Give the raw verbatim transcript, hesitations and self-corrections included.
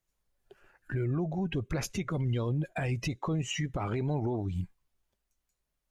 Le logo de Plastic Omnium a été conçu par Raymond Loewy.